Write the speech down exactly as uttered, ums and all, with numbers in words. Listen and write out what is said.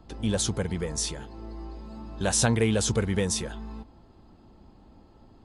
y la supervivencia. La sangre y la supervivencia.